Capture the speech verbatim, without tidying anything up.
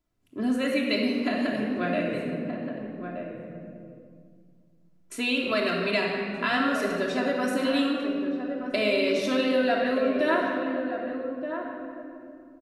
No sé si tenés ganas de jugar a ese. Sí, bueno, mira, hagamos esto. Ya te pasé el link. Eh, yo leo la pregunta